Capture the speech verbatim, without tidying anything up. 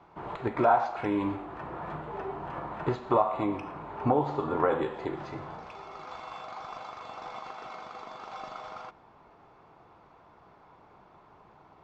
the glass screen is blocking most of the radioactivity.